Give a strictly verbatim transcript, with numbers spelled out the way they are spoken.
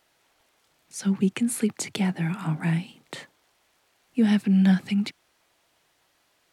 so we can sleep together, all right? You have nothing to